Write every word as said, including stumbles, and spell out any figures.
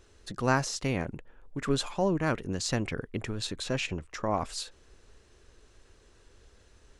a glass stand, which was hollowed out in the center into a succession of troughs.